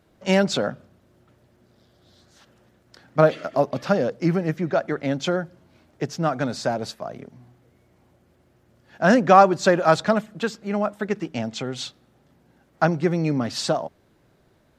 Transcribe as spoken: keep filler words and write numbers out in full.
answer. But I, I'll, I'll tell you, even if you got your answer, it's not going to satisfy you. I think God would say to us, kind of just, you know what, forget the answers. I'm giving you myself.